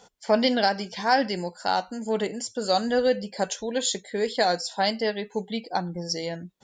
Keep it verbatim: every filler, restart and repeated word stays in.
Von den Radikaldemokraten wurde insbesondere die katholische Kirche als Feind der Republik angesehen.